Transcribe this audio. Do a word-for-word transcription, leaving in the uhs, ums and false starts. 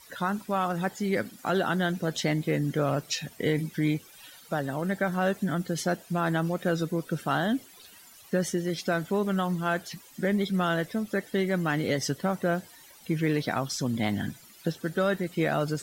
krank war und hat sie alle anderen Patientinnen dort irgendwie bei Laune gehalten. Und das hat meiner Mutter so gut gefallen, dass sie sich dann vorgenommen hat, wenn ich mal eine Tochter kriege, meine erste Tochter, die will ich auch so nennen. Das bedeutet hier also